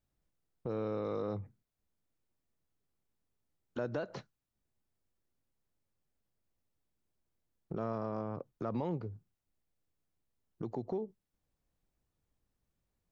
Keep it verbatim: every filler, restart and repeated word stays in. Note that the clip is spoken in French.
Euh, la date, la, la mangue, le coco,